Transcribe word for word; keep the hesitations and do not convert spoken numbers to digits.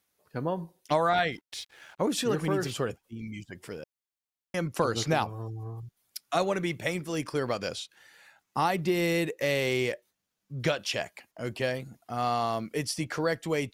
Come on. All right. I always feel You're like we first. need some sort of theme music for this. I am first. Now, I want to be painfully clear about this. I did a gut check. Okay. Um, it's the correct way